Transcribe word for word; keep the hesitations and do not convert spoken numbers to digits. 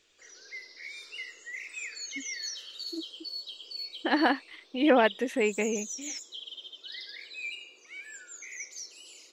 ये बात तो सही कही।